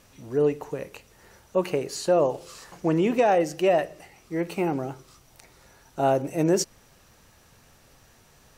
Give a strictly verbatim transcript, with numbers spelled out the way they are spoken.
really quick. Okay, so when you guys get your camera, uh, and this